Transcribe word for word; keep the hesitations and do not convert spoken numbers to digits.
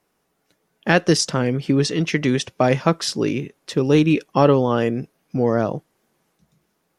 At this time he was introduced by Huxley to Lady Ottoline Morrell.